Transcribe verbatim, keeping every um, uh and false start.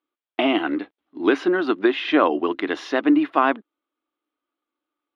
And listeners of this show will get a seventy-five dollars